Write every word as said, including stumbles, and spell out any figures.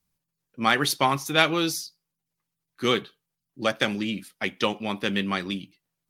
My response to that was, good. Let them leave. I don't want them in my league.